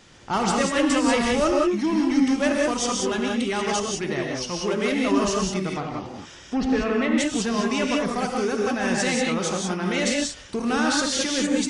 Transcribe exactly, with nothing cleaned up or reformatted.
Als deu anys a l'iPhone i un youtuber força polèmic que ja el descobrireu. Segurament l'heu sentit a parlar. Posteriorment ens posem al dia pel que fa a l'actualitat penedesenca. Una setmana més, tornar a la secció més vista